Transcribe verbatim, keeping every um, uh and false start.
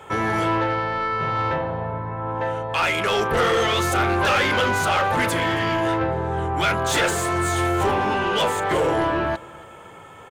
I know pearls and diamonds are pretty, when chests full of gold.